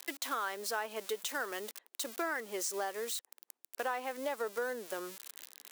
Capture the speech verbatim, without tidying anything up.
times I had determined to burn his letters, but I have never burned them.